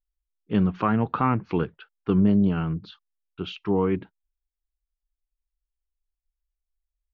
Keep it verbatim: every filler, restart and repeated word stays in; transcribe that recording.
In the final conflict, the Minyans destroyed